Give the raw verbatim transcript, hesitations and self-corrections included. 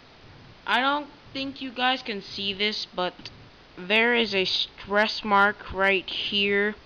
I don't think you guys can see this, but there is a stress mark right here.